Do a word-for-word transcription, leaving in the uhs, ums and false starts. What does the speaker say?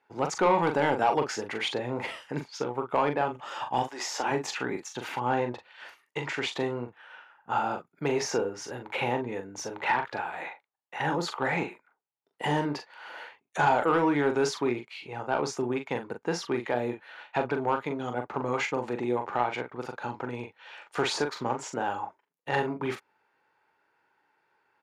let's go over there. That looks interesting. And so we're going down all these side streets to find interesting uh, mesas and canyons and cacti. And it was great. And uh, earlier this week, you know, that was the weekend, but this week I have been working on a promotional video project with a company for six months now. And we've